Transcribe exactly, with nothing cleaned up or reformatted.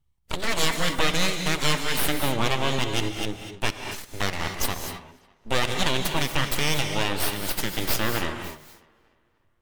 Not everybody, not every single one of them, and, and, and but not all the time. But, you know, in twenty thirteen, it was, it was too conservative.